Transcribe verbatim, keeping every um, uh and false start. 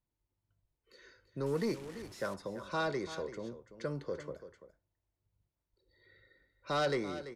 努力想从哈利手中挣脱出来。哈利